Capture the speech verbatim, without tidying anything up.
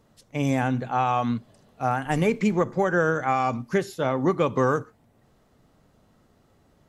and um, uh, an A P reporter, um, Chris uh, Rugaber,